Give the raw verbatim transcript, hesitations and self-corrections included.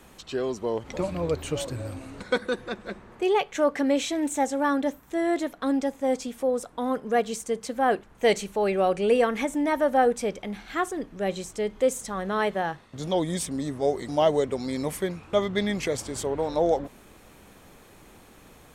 Chills, bro. Don't know about trusting them. The Electoral Commission says around a third of under thirty-fours aren't registered to vote. thirty-four-year-old Leon has never voted and hasn't registered this time either. There's no use in me voting. My word don't mean nothing. Never been interested, so I don't know what...